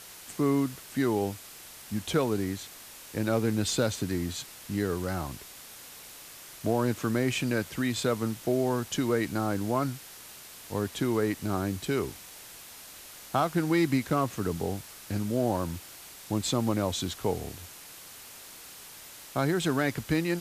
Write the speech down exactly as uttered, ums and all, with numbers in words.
food, fuel, utilities, and other necessities year-round. More information at three seven four, two eight nine one or two eight nine two. How can we be comfortable and warm when someone else is cold? Uh, here's a rank opinion